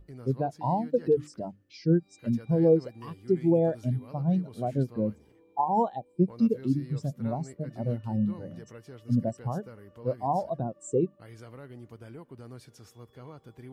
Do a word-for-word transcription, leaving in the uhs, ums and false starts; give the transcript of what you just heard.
They got all the good stuff, shirts and pillows, activewear, and fine leather goods, all at fifty to eighty percent less than other high-end brands. And the best part? They're all about safe